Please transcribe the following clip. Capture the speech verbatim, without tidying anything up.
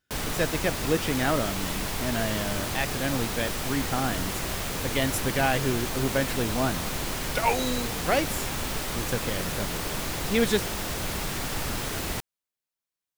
Except they kept glitching out on me, and I uh, accidentally bet three times against the guy who, who eventually won. Oh! Right? It's okay, I recovered. He was just...